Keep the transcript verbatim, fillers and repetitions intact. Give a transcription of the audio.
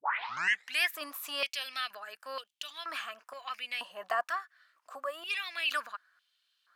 Place in सिएटलमा भएको Tom ह्याङ्कको अभिनय हेर्दा त खुबै रमाइलो भयो।